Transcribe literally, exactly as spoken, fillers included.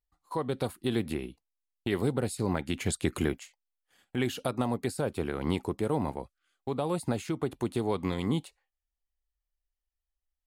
хоббитов и людей, и выбросил магический ключ. Лишь одному писателю, Нику Перумову, удалось нащупать путеводную нить